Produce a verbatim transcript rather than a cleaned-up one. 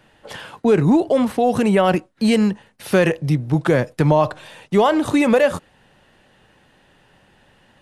oor hoe om volgende jaar een vir die boeke te maak. Johan, goeiemiddag.